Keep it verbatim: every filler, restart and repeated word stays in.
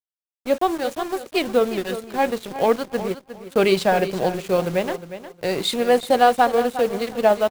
Yapamıyorsan nasıl geri dönmüyorsun kardeşim? Orada da bir soru işaretim oluşuyordu benim. Ee, şimdi mesela sen böyle söyleyince biraz daha